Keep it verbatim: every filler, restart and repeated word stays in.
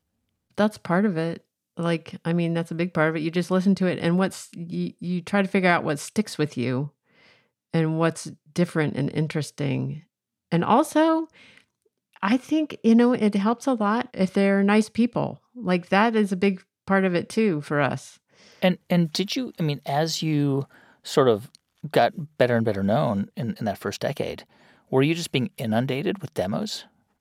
That's part of it. Like, I mean, that's a big part of it. You just listen to it, and what's you, you try to figure out what sticks with you and what's different and interesting. And also, I think, you know, it helps a lot if they're nice people. Like, that is a big part of it too for us. And and did you, I mean, as you sort of got better and better known in, in that first decade, were you just being inundated with demos?